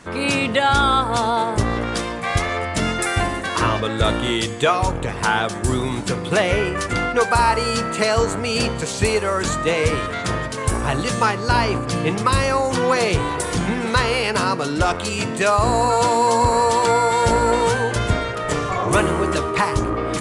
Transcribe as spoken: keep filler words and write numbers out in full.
Lucky dog. I'm a lucky dog to have room to play. Nobody tells me to sit or stay. I live my life in my own way. Man, I'm a lucky dog. Running with the pack,